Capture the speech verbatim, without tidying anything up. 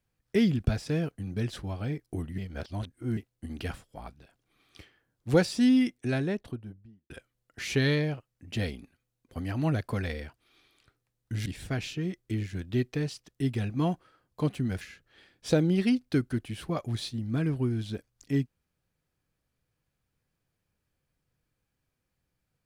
Et ils passèrent une belle soirée au lieu maintenant eux une guerre froide. Voici la lettre de Bill. Chère Jane. Premièrement, la colère. Je suis fâché et je déteste également quand tu me fâches. Ça m'irrite que tu sois aussi malheureuse et